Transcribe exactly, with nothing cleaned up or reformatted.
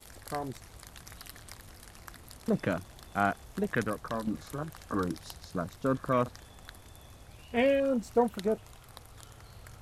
com. Flickr at flickr.com slash groups slash Jodcast. And don't forget